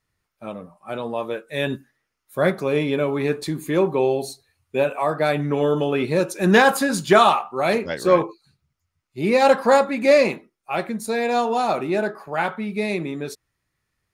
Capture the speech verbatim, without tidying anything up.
I don't know. I don't love it. And frankly, you know, we hit two field goals that our guy normally hits, and that's his job, right? right so right. He had a crappy game. I can say it out loud. He had a crappy game. He missed